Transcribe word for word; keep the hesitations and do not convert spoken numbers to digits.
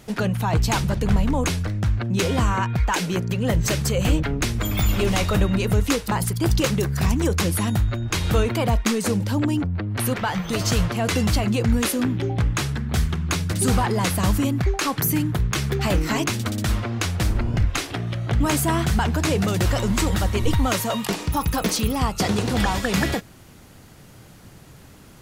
Không cần phải chạm vào từng máy một, nghĩa là tạm biệt những lần chậm trễ. Điều này còn đồng nghĩa với việc bạn sẽ tiết kiệm được khá nhiều thời gian. Với cài đặt người dùng thông minh, giúp bạn tùy chỉnh theo từng trải nghiệm người dùng. Dù bạn là giáo viên, học sinh hay khách. Ngoài ra, bạn có thể mở được các ứng dụng và tiện ích mở rộng, hoặc thậm chí là chặn những thông báo gây mất tập